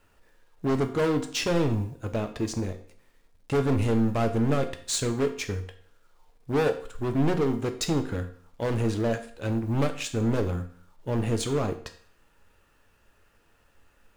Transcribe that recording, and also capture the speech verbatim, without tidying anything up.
with a gold chain about his neck, given him by the knight Sir Richard, walked with Middle the tinker on his left and Much the miller on his right.